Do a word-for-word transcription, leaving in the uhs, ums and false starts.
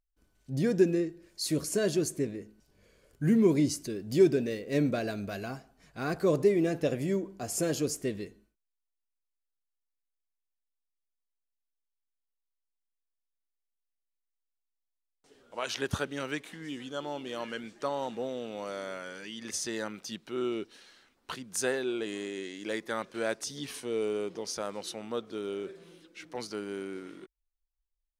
Dieudonné sur Saint-Josse T V. L'humoriste Dieudonné Mbala Mbala a accordé une interview à Saint-Josse T V. Bah, je l'ai très bien vécu, évidemment, mais en même temps, bon, euh, il s'est un petit peu pris de zèle et il a été un peu hâtif euh, dans, sa, dans son mode, euh, je pense, de...